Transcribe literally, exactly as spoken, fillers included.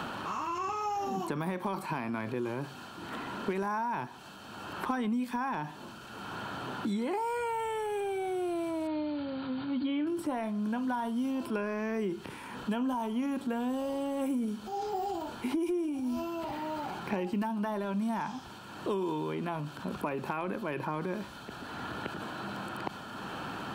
จะไม่ให้พ่อถ่ายหน่อยเลยเหรอเวลาพ่ออยู่นี่ค่ะเย้ยิ้มแฉ่งน้ำลายยืดเลยน้ำลายยืดเลยใครที่นั่งได้แล้วเนี่ยโอ้ยนั่งปล่อยเท้าด้วยปล่อยเท้าด้วย